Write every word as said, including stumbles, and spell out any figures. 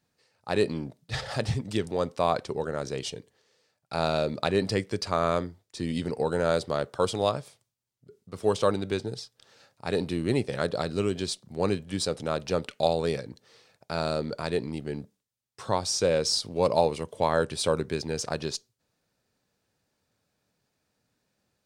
I didn't, I didn't give one thought to organization. Um, I didn't take the time to even organize my personal life before starting the business. I didn't do anything. I, I literally just wanted to do something. I jumped all in. Um, I didn't even process what all was required to start a business. I just